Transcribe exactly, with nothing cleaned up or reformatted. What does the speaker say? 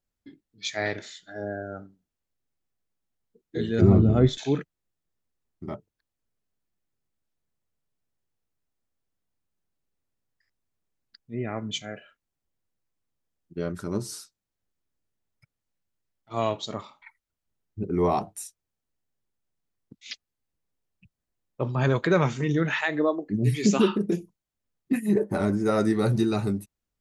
مش عارف. آم، ال- الكلمة الهاي ببلاش. سكور. لا. ايه يا عم، مش عارف. يعني خلاص. اه بصراحة. الوعد. طب ما هي لو كده، ما في مليون حاجة بقى ممكن تمشي صح. دي دي بقى دي اللي عندي.